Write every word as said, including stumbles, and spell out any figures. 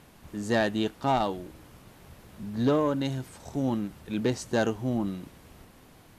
زادي قاو دلونه فخون البسترهون